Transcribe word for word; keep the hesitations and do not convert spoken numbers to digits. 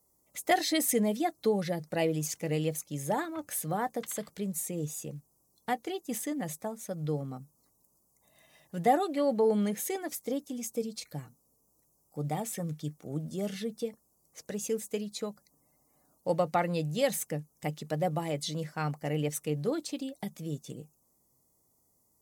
Старшие сыновья тоже отправились в королевский замок свататься к принцессе, а третий сын остался дома. В дороге оба умных сына встретили старичка. «Куда, сынки, путь держите?» — спросил старичок. Оба парня дерзко, как и подобает женихам королевской дочери, ответили: